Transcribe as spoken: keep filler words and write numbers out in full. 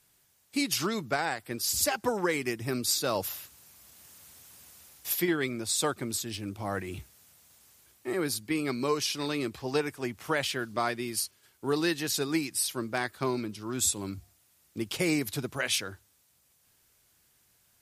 He drew back and separated himself, fearing the circumcision party. He was being emotionally and politically pressured by these religious elites from back home in Jerusalem, and he caved to the pressure.